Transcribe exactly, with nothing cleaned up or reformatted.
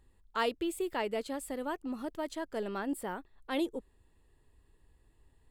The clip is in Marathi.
आयपीसी कायद्याच्या सर्वात महत्त्वाच्या कलमांचा आणि उप